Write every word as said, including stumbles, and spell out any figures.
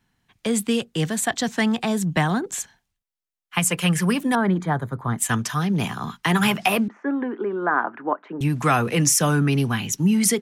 Is there ever such a thing as balance? Hey, so Kings, we've known each other for quite some time now, and I have absolutely loved watching you grow in so many ways. Music,